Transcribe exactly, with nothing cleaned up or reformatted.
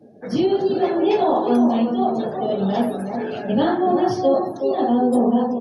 じゅうにばんでの案内となっております。番号なしと好きな番号が